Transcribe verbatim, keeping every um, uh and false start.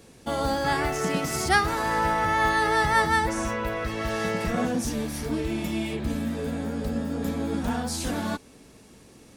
Cause if we knew how strong